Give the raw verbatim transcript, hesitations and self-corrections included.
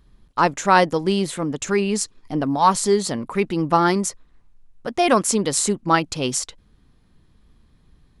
I've tried the leaves from the trees, and the mosses and creeping vines, but they don't seem to suit my taste.